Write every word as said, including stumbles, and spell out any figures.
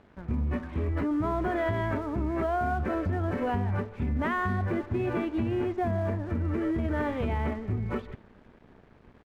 Tout mon bonheur repose sur toi, ma petite église, les mariages.